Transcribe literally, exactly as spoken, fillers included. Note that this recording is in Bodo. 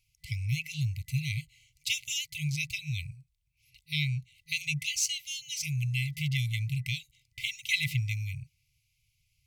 थांनाय गोलोम बोथोरा जोबोद रंजाथावमोन। आं आंनि गासैबो मोजां मोननाय भिडिअ' गेमफोरखौ फिन गेलेफिनदोंमोन।